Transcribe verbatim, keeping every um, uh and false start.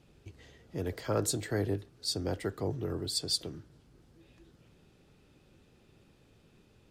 and a concentrated, symmetrical nervous system.